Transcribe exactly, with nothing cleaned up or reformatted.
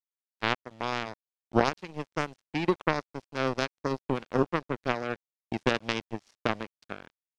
half a mile. Watching his son speed across the snow that close to an open propeller, he said, made his stomach turn.